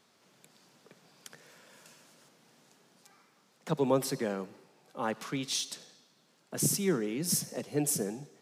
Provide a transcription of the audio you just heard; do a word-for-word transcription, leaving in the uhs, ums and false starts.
A couple months ago, I preached a series at Hinson